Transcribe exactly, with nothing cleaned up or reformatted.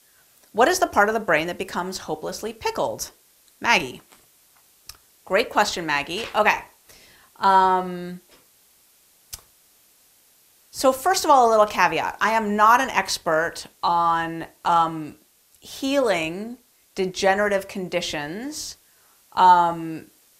What is the part of the brain that becomes hopelessly pickled? Maggie. Great question, Maggie. Okay. Um, so first of all, a little caveat. I am not an expert on um, healing degenerative conditions um,